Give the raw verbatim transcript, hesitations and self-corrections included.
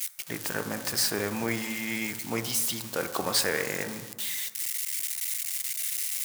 Literalmente se ve muy, muy distinto al cómo se ve en,